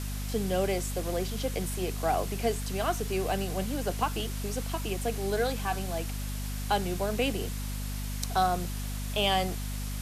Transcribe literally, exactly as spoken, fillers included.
to notice the relationship and see it grow. Because to be honest with you, I mean, when he was a puppy, he was a puppy. It's like literally having like a newborn baby. Um, and